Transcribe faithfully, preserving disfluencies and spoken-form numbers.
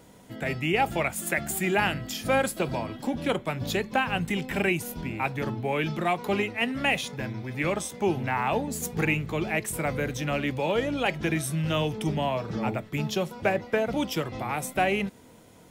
The idea for a sexy lunch. First of all, cook your pancetta until crispy. Add your boiled broccoli and mash them with your spoon. Now, sprinkle extra virgin olive oil like there is no tomorrow. Add a pinch of pepper, put your pasta in,